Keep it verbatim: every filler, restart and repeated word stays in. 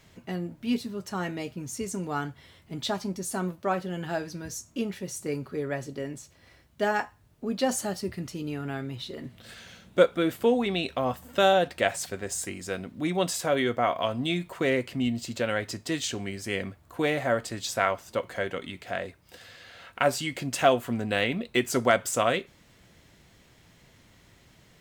And beautiful time making season one and chatting to some of Brighton and Hove's most interesting queer residents that we just had to continue on our mission. But before we meet our third guest for this season, we want to tell you about our new queer community-generated digital museum, queer heritage south dot co dot uk. As you can tell from the name, it's a website.